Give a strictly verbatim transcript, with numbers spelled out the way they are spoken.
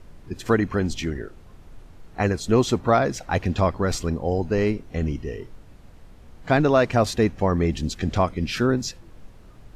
It's Freddie Prinze Junior And it's no surprise I can talk wrestling all day, any day. Kinda like how State Farm agents can talk insurance